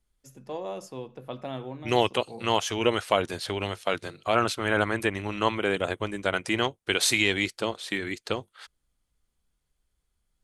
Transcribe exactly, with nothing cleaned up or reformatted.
¿Viste todas o te faltan No, algunas? to- O... no, seguro me falten, seguro me falten. Ahora no se me viene a la mente ningún nombre de las de Quentin Tarantino, pero sí he visto, sí he visto.